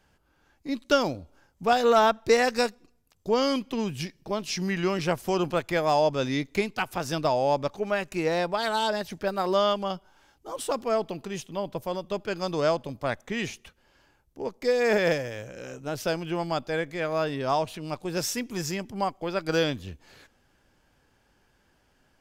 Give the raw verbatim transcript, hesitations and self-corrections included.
Então, vai lá, pega quantos, quantos milhões já foram para aquela obra ali, quem está fazendo a obra, como é que é, vai lá, mete o pé na lama. Não só para o Elton Cristo, não, estou falando, estou pegando o Elton para Cristo, porque nós saímos de uma matéria que ela em Austin, uma coisa simplesinha para uma coisa grande.